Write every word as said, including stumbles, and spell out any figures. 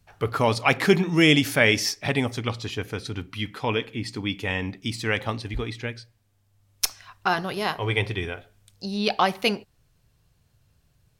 because I couldn't really face heading off to Gloucestershire for sort of bucolic Easter weekend, Easter egg hunts. Have you got Easter eggs? Uh, not yet. Are we going to do that? Yeah, I think